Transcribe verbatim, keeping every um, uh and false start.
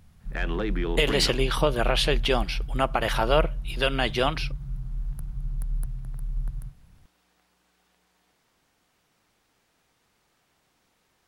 Él es el hijo de Russell Jones, un aparejador, y Donna Jones,